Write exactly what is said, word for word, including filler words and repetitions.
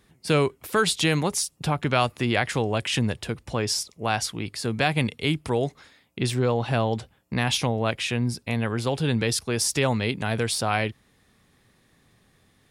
So first, Jim, let's talk about the actual election that took place last week. So back in April, Israel held national elections, and it resulted in basically a stalemate. Neither side